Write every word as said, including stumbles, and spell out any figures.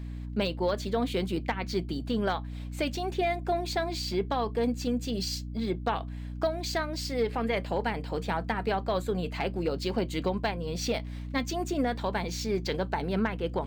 美国期中选举大致底定了，所以今天《工商时报》跟《经济日报》，工商是放在头版头条大标，告诉你台股有机会直攻半年线。那经济呢，头版是整个版面卖给广